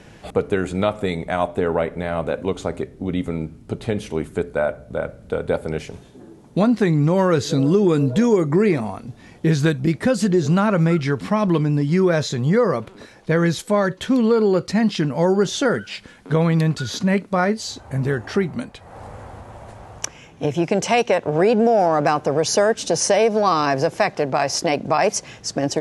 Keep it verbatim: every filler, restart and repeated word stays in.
But there's nothing out there right now that looks like it would even potentially fit that, that uh, definition. One thing Norris and Lewin do agree on is that because it is not a major problem in the U S and Europe, there is far too little attention or research going into snake bites and their treatment. If you can take it, read more about the research to save lives affected by snake bites. Spencer